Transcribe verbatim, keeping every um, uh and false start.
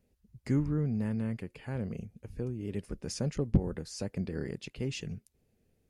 Guru Nanak Academy affiliated with the Central Board of Secondary Education.